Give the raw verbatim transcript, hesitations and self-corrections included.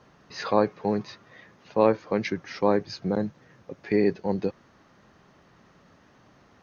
His high point, five hundred tribesmen, appeared on the